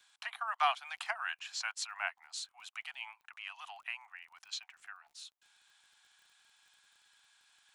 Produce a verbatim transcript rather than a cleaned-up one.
Take her about in the carriage, said Sir Magnus, who was beginning to be a little angry with this interference.